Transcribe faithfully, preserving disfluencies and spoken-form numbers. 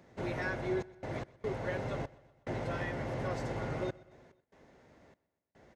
We have used, we do rent them anytime if a customer really